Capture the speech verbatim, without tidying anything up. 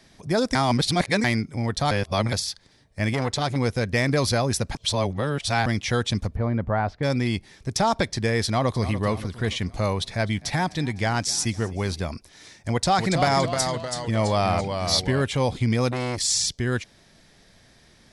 The other thing, um, Mister Mike, again, when we're talking about this, and again, we're talking with uh, Dan Dalzell. He's the Pastoral Church in Papillion, Nebraska. And the, the topic today is an article he wrote for the Christian Post, Have You Tapped Into God's Secret Wisdom? And we're talking, we're talking about, about, you know, uh, uh, spiritual humility, spiritual...